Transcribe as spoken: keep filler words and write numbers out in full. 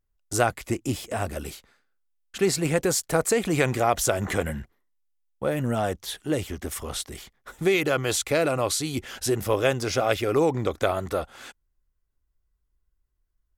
sagte ich ärgerlich. »Schließlich hätte es tatsächlich ein Grab sein können.« Wainwright lächelte frostig. »Weder Miss Keller noch Sie sind forensische Archäologen, Doktor Hunter.